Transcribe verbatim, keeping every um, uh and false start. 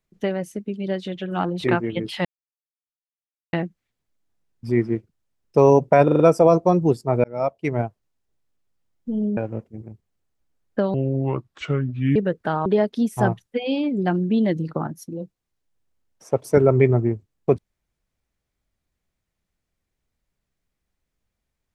तो वैसे भी मेरा जनरल नॉलेज जी जी काफी जी अच्छा है। जी जी। तो पहला सवाल कौन पूछना चाहेगा, आपकी मैं? हम्म, चलो ठीक है। तो ओ अच्छा ये। ये बताओ, इंडिया की हाँ। सबसे लंबी नदी कौन सी है? सबसे लंबी नदी, कुछ